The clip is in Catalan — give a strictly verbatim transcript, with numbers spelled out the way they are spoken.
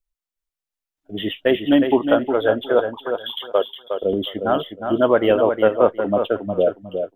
Existeix una important presència de formatges tradicionals i una variada oferta de formatges moderns.